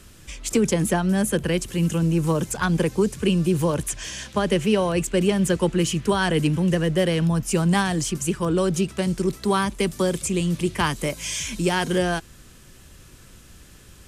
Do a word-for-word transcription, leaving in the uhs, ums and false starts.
Știu ce înseamnă să treci printr-un divorț. Am trecut prin divorț. Poate fi o experiență copleșitoare din punct de vedere emoțional și psihologic pentru toate părțile implicate. Iar